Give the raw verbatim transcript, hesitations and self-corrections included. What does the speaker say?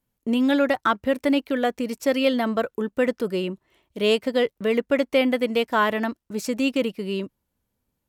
നിങ്ങളുടെ അഭ്യർത്ഥനയ്ക്കുള്ള തിരിച്ചറിയൽ നമ്പർ ഉൾപ്പെടുത്തുകയും രേഖകൾ വെളിപ്പെടുത്തേണ്ടതിന്റെ കാരണം വിശദീകരിക്കുകയും